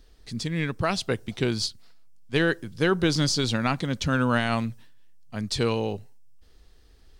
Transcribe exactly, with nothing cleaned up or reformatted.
continuing to prospect because their their businesses are not going to turn around until